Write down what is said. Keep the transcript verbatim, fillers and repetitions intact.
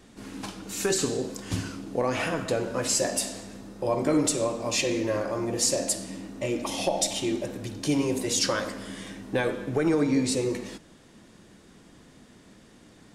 First of all, what I have done, I've set, or I'm going to, I'll, I'll show you now, I'm going to set a hot cue at the beginning of this track. Now, when you're using